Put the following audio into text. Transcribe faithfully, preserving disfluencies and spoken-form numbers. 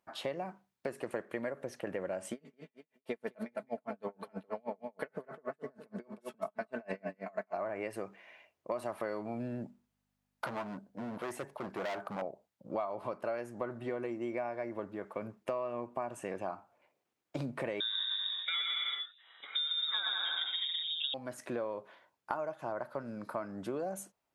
Chela, pues que fue primero pues que el de Brasil, que fue también como cuando, cuando creo que fue una canción de, de Abracadabra y eso, o sea, fue un como un, un reset cultural, como wow, otra vez volvió Lady Gaga y volvió con todo, parce, o sea, increíble. Mezcló Abracadabra con, con Judas